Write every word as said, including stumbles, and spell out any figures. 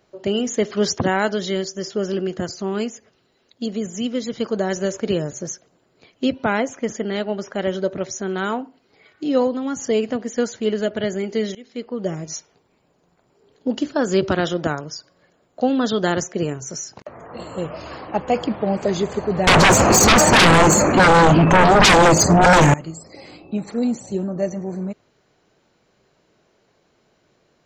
ser frustrado diante de suas limitações e visíveis dificuldades das crianças. E pais que se negam a buscar ajuda profissional e ou não aceitam que seus filhos apresentem dificuldades. O que fazer para ajudá-los? Como ajudar as crianças? É, até que ponto as dificuldades sociais e recorrentes familiares influenciam no desenvolvimento